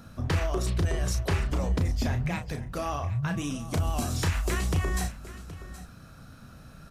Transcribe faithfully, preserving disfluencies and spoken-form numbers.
Dos, tres, cuatro, bitch, I got to go. Adiós.